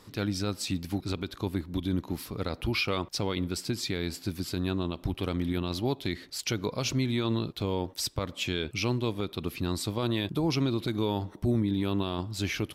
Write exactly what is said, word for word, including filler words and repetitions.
realizacji dwóch zabytkowych budynków ratusza. Cała inwestycja jest wyceniana na półtora miliona złotych, z czego aż milion to wsparcie rządowe, to dofinansowanie. Dołożymy do tego pół miliona ze środków